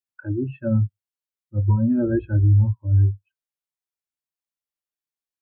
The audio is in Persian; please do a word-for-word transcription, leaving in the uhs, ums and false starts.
قوی شم و با این روش از ایران خارج بشم.